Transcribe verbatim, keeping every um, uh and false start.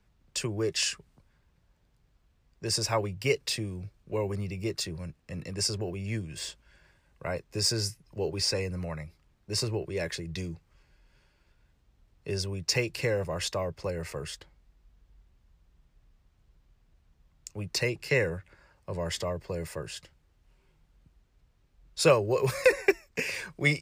to which this is how we get to where we need to get to. And, and, and this is what we use, right? This is what we say in the morning. This is what we actually do, is we take care of our star player first. We take care of our star player first. So what we